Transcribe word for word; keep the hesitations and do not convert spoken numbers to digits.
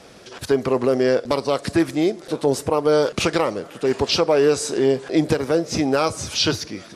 w tym problemie bardzo aktywni, to tą sprawę przegramy. Tutaj potrzeba jest interwencji nas wszystkich.